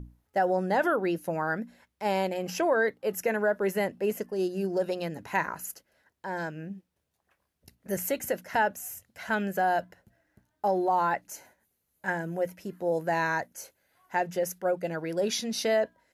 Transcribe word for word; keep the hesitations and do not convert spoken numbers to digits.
that will never reform. And in short, it's going to represent basically you living in the past. Um, the Six of Cups comes up a lot um, with people that have just broken a relationship.